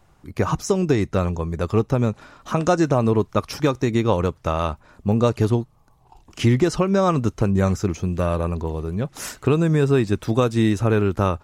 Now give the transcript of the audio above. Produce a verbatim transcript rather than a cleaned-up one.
이렇게 합성되어 있다는 겁니다. 그렇다면 한 가지 단어로 딱 축약되기가 어렵다. 뭔가 계속 길게 설명하는 듯한 뉘앙스를 준다라는 거거든요. 그런 의미에서 이제 두 가지 사례를 다